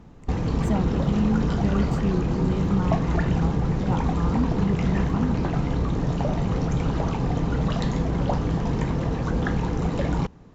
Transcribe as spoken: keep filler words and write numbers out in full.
So if you go to live my happy health dot com, you can find it.